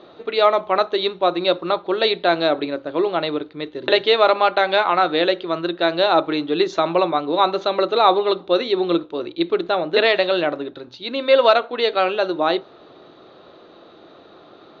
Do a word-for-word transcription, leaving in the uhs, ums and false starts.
இப்படியான பணத்தையும் பார்த்தீங்க அப்படின்னா கொள்ளையிட்டாங்க அப்படிங்கிற தகவல் உங்கள் அனைவருக்குமே தெரியும். வேலைக்கே வரமாட்டாங்க, ஆனால் வேலைக்கு வந்திருக்காங்க அப்படின்னு சொல்லி சம்பளம் வாங்குவோம். அந்த சம்பளத்தில் அவங்களுக்கு போகுது, இவங்களுக்கு போகுது. இப்படி தான் வந்து நிறைய இடங்கள் நடந்துகிட்டு இருந்துச்சு. இனிமேல் வரக்கூடிய காலங்களில் அது வாய்ப்பு